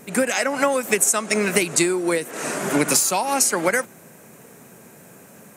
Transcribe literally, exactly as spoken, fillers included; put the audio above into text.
Good. I don't know if it's something that they do with with the sauce or whatever.